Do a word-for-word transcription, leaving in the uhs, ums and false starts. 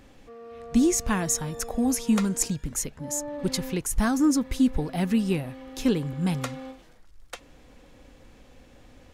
These parasites cause human sleeping sickness, which afflicts thousands of people every year, killing many.